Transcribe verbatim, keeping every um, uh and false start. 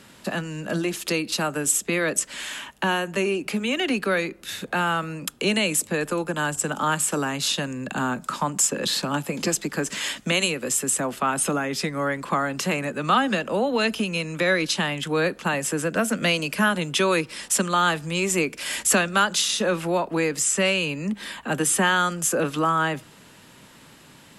and lift each other's spirits. Uh, the community group um, in East Perth organised an isolation uh, concert. I think just because many of us are self-isolating or in quarantine at the moment, or working in very changed workplaces, it doesn't mean you can't enjoy some live music. So much of what we've seen are the sounds of live